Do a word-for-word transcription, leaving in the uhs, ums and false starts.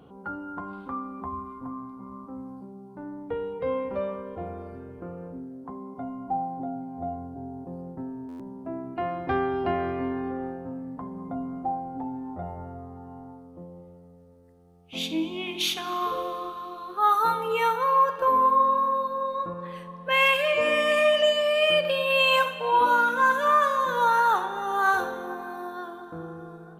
世上有多美丽的花，